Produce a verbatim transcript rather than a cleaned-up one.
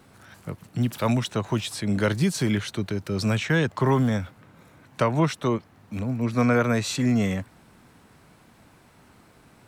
Не потому, что хочется им гордиться или что-то это означает, кроме того, что ну, нужно, наверное, сильнее.